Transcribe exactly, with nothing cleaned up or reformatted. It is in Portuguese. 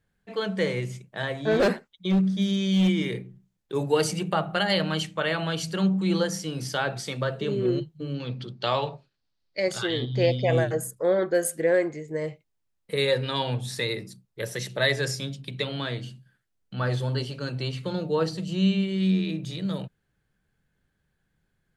Acontece. Aí eu Aham. tenho que. Eu gosto de ir pra praia, mas praia mais tranquila, assim, sabe? Sem bater Sim, muito e tal. é assim, tem Aí. aquelas ondas grandes, né? É, não, cê- essas praias assim de que tem umas, umas ondas gigantescas, eu não gosto de, de ir, não.